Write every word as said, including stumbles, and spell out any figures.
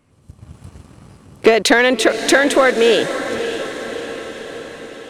Good. Turn and turn toward me.